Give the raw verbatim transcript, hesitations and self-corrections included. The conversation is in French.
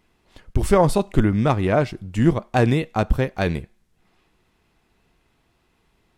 pour faire en sorte que le mariage dure année après année.